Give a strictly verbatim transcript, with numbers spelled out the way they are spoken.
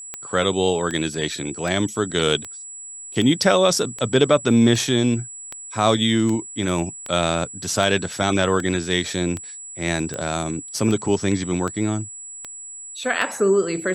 incredible organization, Glam for Good. Can you tell us a, a bit about the mission, how you, you know, uh, decided to found that organization, and um, some of the cool things you've been working on? Sure, absolutely. For